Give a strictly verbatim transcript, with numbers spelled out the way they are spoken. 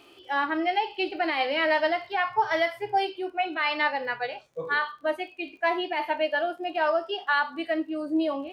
हमने ना एक किट बनाए हुए हैं अलग अलग कि आपको अलग से कोई इक्विपमेंट बाय ना करना पड़े। okay. आप बस एक किट का ही पैसा पे करो, उसमें क्या होगा कि आप भी कंफ्यूज नहीं होंगे